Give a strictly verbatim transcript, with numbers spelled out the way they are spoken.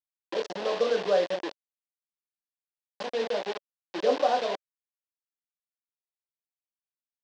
mutane ma gwamnati zuwa ya tafi idan ba haka